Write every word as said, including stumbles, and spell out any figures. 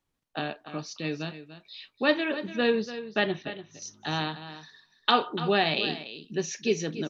uh, crossed over. Whether those benefits uh, outweigh the schism that